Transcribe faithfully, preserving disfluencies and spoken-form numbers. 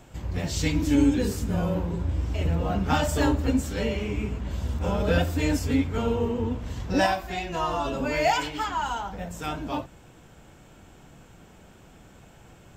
Dashing through the snow in a one-horse open sleigh, o'er the fields we go, laughing all the way. That sun pop